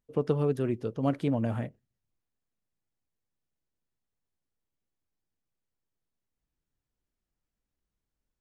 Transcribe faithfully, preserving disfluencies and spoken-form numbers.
ওতপ্রোতভাবে জড়িত, তোমার কি মনে হয়?